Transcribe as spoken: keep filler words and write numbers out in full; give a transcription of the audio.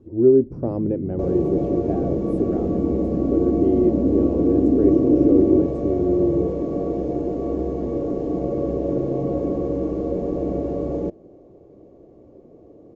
really prominent memories that you have surrounding music, whether it be, you know, an inspirational show you went to?